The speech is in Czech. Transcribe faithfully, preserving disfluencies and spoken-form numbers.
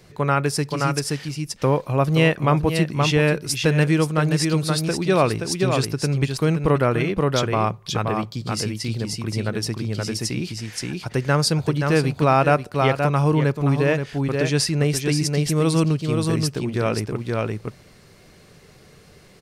koná deset tisíc. To hlavně to mám hlavně pocit, mám že pocit, jste nevyrovnaní s tím, co jste udělali. S tím, že jste ten Bitcoin prodali, prodali třeba, třeba na devěti tisících nebo klidně na deseti tisících. A teď nám sem chodíte vykládat, jak to nahoru nepůjde, protože si nejste jistí tím rozhodnutím, které jste udělali.